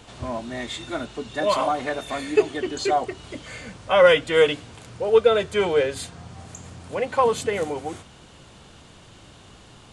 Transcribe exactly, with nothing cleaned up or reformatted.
Oh man, she's gonna put dents wow. in my head if I, you don't get this out. All right, Dirty. What we're gonna do is, winning color stain removal.